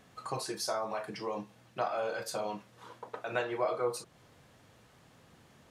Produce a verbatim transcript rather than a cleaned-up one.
percussive sound like a drum, not a, a tone. And then you want to go to